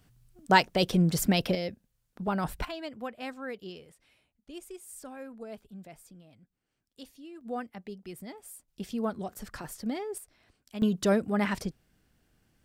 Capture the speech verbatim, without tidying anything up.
like they can just make a one-off payment, whatever it is. This is so worth investing in. If you want a big business, if you want lots of customers and you don't want to have to